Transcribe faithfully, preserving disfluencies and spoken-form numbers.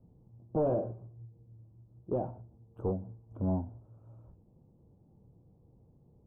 But, yeah. Cool. Come on.